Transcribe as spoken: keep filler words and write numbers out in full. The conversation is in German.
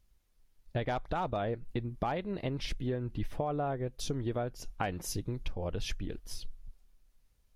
Er gab dabei in beiden Endspielen die Vorlage zum jeweils einzigen Tor des Spiels.